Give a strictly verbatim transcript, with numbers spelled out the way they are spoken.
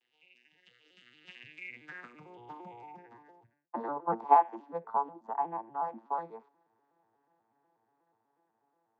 Hallo und herzlich willkommen zu einer neuen Folge.